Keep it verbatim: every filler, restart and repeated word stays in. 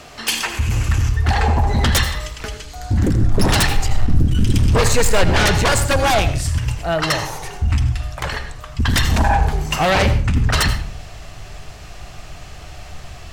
It's just a, now just the legs uh, lift. All right.